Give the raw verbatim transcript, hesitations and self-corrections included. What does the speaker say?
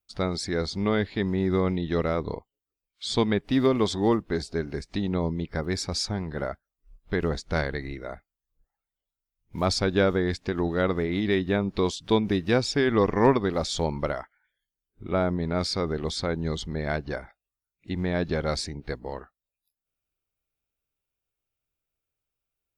circunstancias no he gemido ni llorado. Sometido a los golpes del destino, mi cabeza sangra, pero está erguida. Más allá de este lugar de ira y llantos, donde yace el horror de la sombra, la amenaza de los años me halla, y me hallará sin temor.